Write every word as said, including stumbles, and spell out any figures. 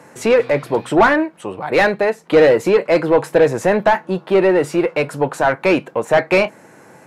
decir Xbox One, sus variantes, quiere decir Xbox trescientos sesenta y quiere decir Xbox Arcade, o sea que